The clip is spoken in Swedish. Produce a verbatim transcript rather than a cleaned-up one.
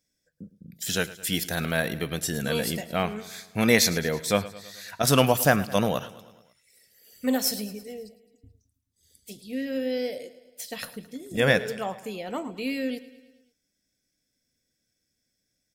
försökt förgifta henne med ibuprofen eller i, ja. mm. Hon erkände det också. Alltså de var femton år. Men alltså det, det, det är ju tragedi. Jag vet. Rakt igenom. Det är ju